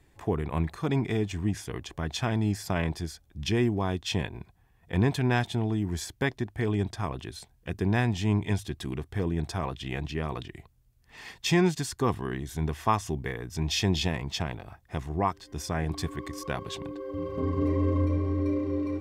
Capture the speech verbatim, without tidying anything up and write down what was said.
reported on cutting-edge research by Chinese scientist J Y Chen, an internationally respected paleontologist at the Nanjing Institute of Paleontology and Geology. Chen's discoveries in the fossil beds in Xinjiang, China, have rocked the scientific establishment.